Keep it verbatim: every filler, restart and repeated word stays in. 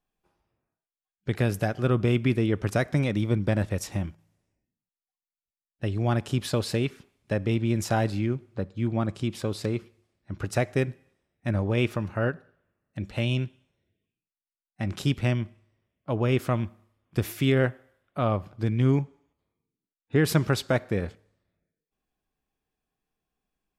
Because that little baby that you're protecting, it even benefits him. That you want to keep so safe, that baby inside you, that you want to keep so safe and protected and away from hurt and pain, and keep him away from the fear of the new. Here's some perspective.